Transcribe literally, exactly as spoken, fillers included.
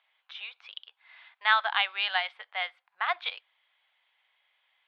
duty, now that I realise that there's magic